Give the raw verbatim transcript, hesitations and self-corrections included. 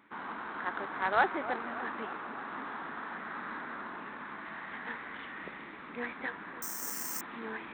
Takut taruh sih ternyata. Yo, yo.